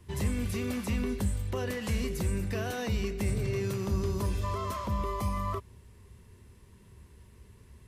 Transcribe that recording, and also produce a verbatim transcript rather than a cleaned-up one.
झिम झिम झिम परली झिमकाई देऊ।